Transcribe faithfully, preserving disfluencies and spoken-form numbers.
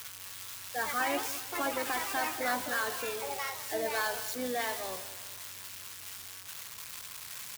The highest point is at top Bluff Mountain at about sea level.